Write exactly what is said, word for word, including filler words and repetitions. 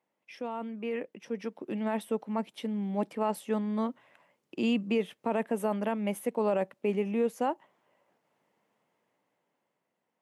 Şu an bir çocuk üniversite okumak için motivasyonunu iyi bir para kazandıran meslek olarak belirliyorsa